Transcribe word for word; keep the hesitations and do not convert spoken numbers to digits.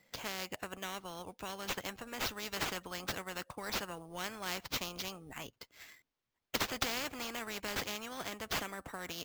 keg of a novel follows the infamous Riva siblings over the course of a one life-changing night. It's the day of Nina Riva's annual end-of-summer party,